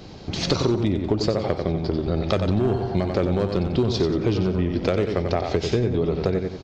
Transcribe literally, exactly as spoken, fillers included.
تفتخروا به بكل صراحه، فهمت، نقدموه معناتها المواطن التونسي والاجنبي بطريقه نتاع فساد ولا بطريقه